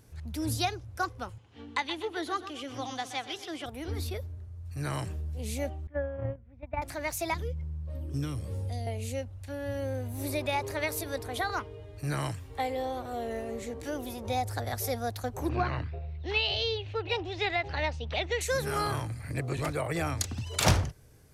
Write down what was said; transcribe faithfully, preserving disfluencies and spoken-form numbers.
Douzième campement. Avez-vous besoin que je vous rende un service aujourd'hui, monsieur? Non. Je peux vous aider à traverser la rue? Non. Euh, je peux vous aider à traverser votre jardin? Non. Alors, euh, je peux vous aider à traverser votre couloir? Non. Mais il faut bien que vous aidiez à traverser quelque chose, non, moi. Non, je n'ai besoin de rien.